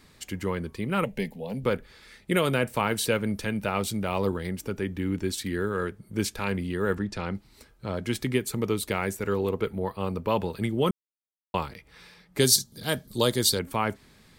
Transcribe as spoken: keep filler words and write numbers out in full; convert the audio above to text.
to join the team. Not a big one, but, you know, in that five, seven, ten thousand dollar range that they do this year or this time of year every time, uh, just to get some of those guys that are a little bit more on the bubble. And he wondered why. Because, at, like I said, five